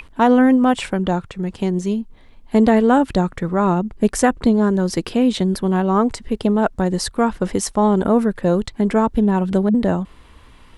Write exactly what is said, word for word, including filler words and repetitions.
I learned much from Doctor Mackenzie, and I love Doctor Rob, excepting on those occasions when I longed to pick him up by the scruff of his fawn overcoat and drop him out of the window.